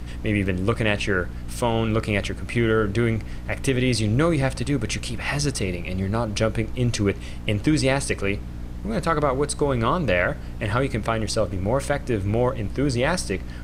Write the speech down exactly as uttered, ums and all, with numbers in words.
maybe even looking at your phone, looking at your computer, doing activities you know you have to do, but you keep hesitating and you're not jumping into it enthusiastically. We're going to talk about what's going on there and how you can find yourself being more effective, more enthusiastic